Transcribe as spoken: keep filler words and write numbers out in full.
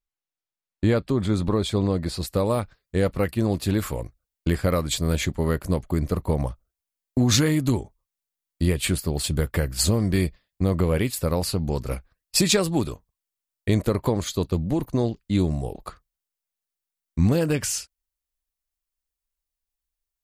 Я тут же сбросил ноги со стола и опрокинул телефон, лихорадочно нащупывая кнопку интеркома. «Уже иду!» Я чувствовал себя как зомби, но говорить старался бодро. «Сейчас буду!» Интерком что-то буркнул и умолк. Медекс